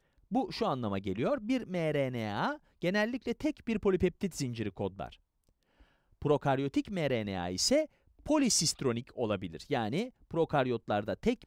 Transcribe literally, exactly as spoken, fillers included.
Bu şu anlama geliyor, bir mRNA genellikle tek bir polipeptit zinciri kodlar. Prokaryotik mRNA ise polisistronik olabilir. Yani prokaryotlarda tek